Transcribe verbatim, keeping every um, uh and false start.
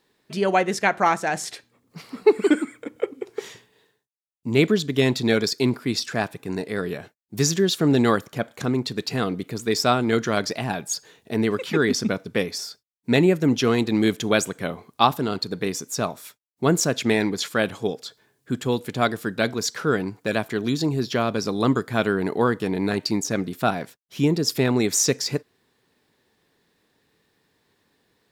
idea why this got processed. Neighbors began to notice increased traffic in the area. Visitors from the north kept coming to the town because they saw No Drugs ads, and they were curious about the base. Many of them joined and moved to Weslaco, often onto the base itself. One such man was Fred Holt, who told photographer Douglas Curran that after losing his job as a lumber cutter in Oregon in nineteen seventy-five, he and his family of six hit